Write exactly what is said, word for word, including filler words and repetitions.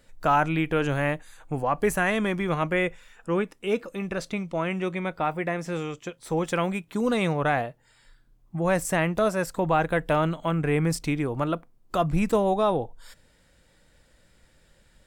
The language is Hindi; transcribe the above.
कार्लिटो जो हैं वो वापस आए। मैं भी वहाँ पे रोहित एक इंटरेस्टिंग पॉइंट जो कि मैं काफ़ी टाइम से सोच सोच रहा हूँ कि क्यों नहीं हो रहा है, वो है सैंटोस एस्कोबार का टर्न ऑन रे मिस्टीरियो। मतलब कभी तो होगा वो।